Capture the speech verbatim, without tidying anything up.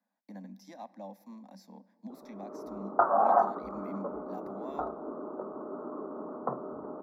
in einem Tier ablaufen, also Muskelwachstum momentan eben im Labor